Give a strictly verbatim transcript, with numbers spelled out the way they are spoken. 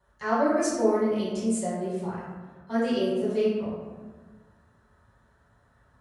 Albert was born in eighteen seventy-five, on the eighth of April.